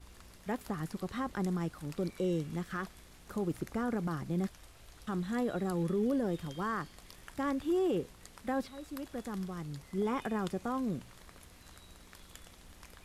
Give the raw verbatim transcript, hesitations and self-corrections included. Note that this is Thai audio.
รักษาสุขภาพอนามัยของตนเองนะคะโควิด สิบเก้า ระบาดเนี่ยนะทำให้เรารู้เลยค่ะว่าการที่เราใช้ชีวิตประจำวันและเราจะต้อง